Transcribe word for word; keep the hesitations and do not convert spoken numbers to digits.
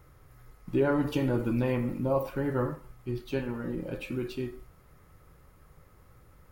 The origin of the name "North River" is generally attributed